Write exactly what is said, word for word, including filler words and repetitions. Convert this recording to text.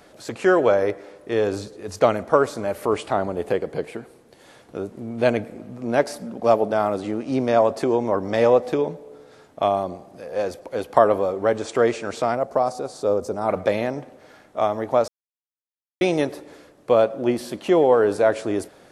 The secure way is it's done in person that first time when they take a picture. Uh, then it, the next level down is you email it to them or mail it to them um, as, as part of a registration or sign-up process. So it's an out-of-band um, request. Convenient, but least secure is actually is